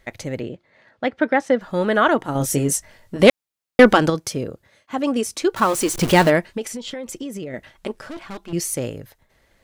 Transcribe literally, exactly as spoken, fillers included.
activity, like Progressive home and auto policies. They're bundled too. Having these two policies together makes insurance easier and could help you save.